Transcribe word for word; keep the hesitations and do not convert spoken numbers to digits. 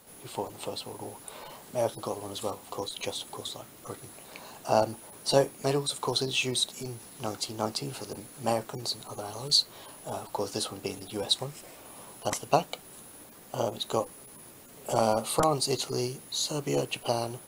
who fought in the First World War. American got one as well, of course, just of course like Britain. Um, so medals, of course, introduced in nineteen nineteen for the Americans and other allies. Uh, of course, this one being the U S one. That's the back. Um, it's got uh, France, Italy, Serbia, Japan,